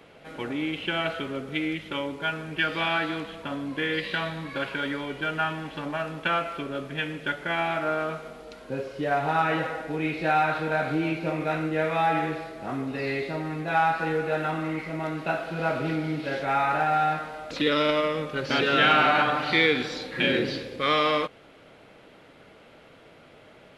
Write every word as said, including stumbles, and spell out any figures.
Purisha surabhi saugandhyavayustam desham dashayojanam samantat surabhim chakara. Tasyahaya Purisha surabhi saugandhyavayustam desham dashayojanam samantat surabhim chakara. Tasya, tasya, his, his,